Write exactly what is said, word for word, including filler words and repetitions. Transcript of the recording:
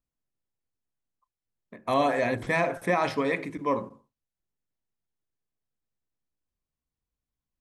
اه يعني فيها فيها عشوائيات كتير برضه.